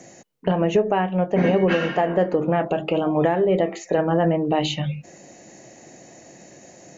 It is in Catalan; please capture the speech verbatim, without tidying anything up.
La major part no tenia voluntat de tornar perquè la moral era extremadament baixa.